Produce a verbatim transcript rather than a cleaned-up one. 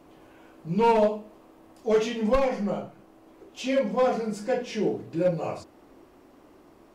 Но очень важно, чем важен скачок для нас.